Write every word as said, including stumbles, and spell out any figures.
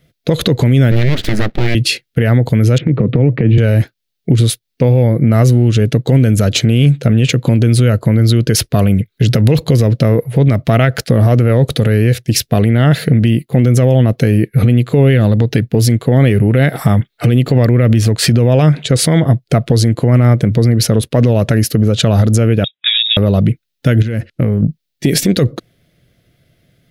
tohto komína nemôžete zapojiť priamo kondenzačný kotol, keďže už z toho názvu, že je to kondenzačný, tam niečo kondenzuje a kondenzujú tie spaliny. Takže tá vlhkosť, tá vodná para, ktorá há dve ó, ktoré je v tých spalinách, by kondenzovalo na tej hliníkovej alebo tej pozinkovanej rúre a hliníková rúra by zoxidovala časom a tá pozinkovaná, ten pozink by sa rozpadol a takisto by začala hrdzavieť a veľa by. Takže s týmto